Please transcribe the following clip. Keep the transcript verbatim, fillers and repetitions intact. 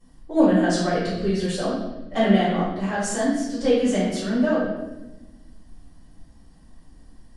A woman has a right to please herself, and a man ought to have sense to take his answer and go.